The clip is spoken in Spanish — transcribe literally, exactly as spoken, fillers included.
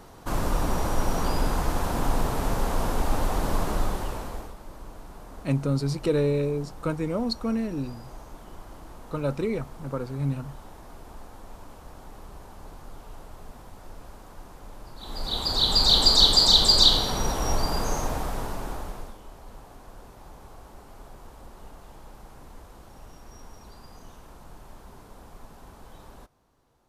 Entonces, si quieres, continuamos con el, con la trivia. Me parece genial.